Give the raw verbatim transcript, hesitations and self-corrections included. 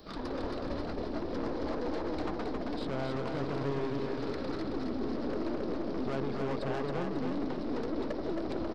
So we're going to be ready for what's ahead of them.